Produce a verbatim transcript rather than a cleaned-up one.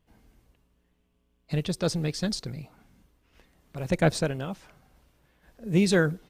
And it just doesn't make sense to me. But I think I've said enough. These are